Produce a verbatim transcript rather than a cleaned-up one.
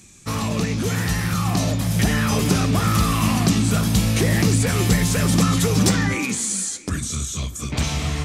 Holy Grail, held the bombs, kings and bishops bound to race. Princess of the